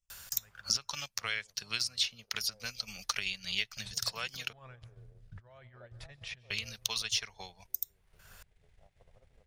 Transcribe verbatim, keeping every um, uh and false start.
Законопроекти, визначені Президентом України як невідкладні, України позачергово.